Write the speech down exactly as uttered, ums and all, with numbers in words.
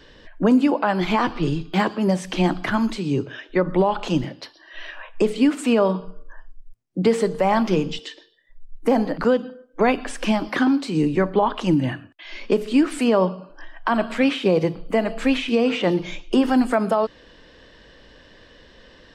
When you are unhappy, happiness can't come to you. You're blocking it. If you feel disadvantaged, then good breaks can't come to you. You're blocking them. If you feel unappreciated, then appreciation, even from those